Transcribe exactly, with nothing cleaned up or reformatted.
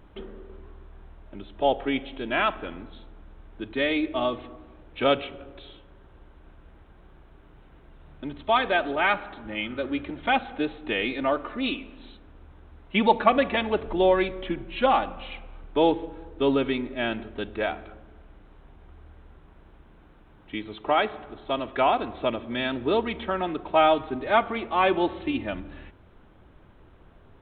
And as Paul preached in Athens, the day of judgment. And it's by that last name that we confess this day in our creeds. He will come again with glory to judge both the living and the dead. Jesus Christ, the Son of God and Son of Man, will return on the clouds, and every eye will see him,